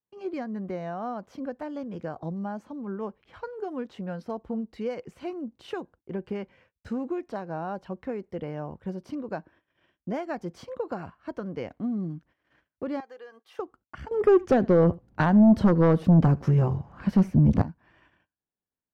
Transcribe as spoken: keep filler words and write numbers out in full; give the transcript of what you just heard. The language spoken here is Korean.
생일이었는데요. 친구 딸내미가 엄마 선물로 현금을 주면서 봉투에 생축 이렇게 두 글자가 적혀 있더래요. 그래서 친구가 내가 제 친구가 하던데 음 우리 아들은 축 한 글자도 안 적어준다고요 하셨습니다.